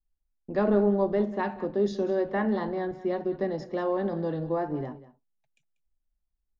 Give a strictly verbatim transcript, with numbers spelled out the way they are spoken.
Gaur egungo beltzak kotoi-soroetan lanean ziharduten esklaboen ondorengoak dira.